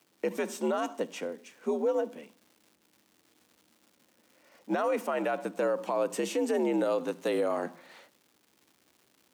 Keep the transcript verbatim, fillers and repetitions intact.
If it's not the church, who will it be? Now we find out that there are politicians, and you know that they are